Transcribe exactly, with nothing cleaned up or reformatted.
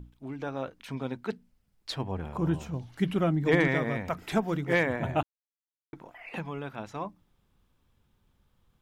울다가 중간에 끝쳐버려요. 그렇죠. 귀뚜라미가 네. 울다가 딱 튀어버리고. 네. 몰래 몰래 가서